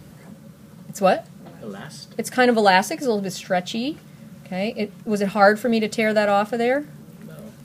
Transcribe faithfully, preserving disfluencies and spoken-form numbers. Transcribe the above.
It's what? Elastic. It's kind of elastic. It's a little bit stretchy. Okay. It was it hard for me to tear that off of there?